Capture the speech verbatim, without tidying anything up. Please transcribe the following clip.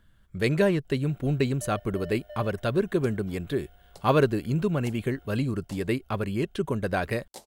வெங்காயத்தையும் பூண்டையும் சாப்பிடுவதை அவர் தவிர்க்க வேண்டும் என்று அவரது இந்து மனைவிகள் வலியுறுத்தியதை அவர் ஏற்றுக்கொண்டதாக.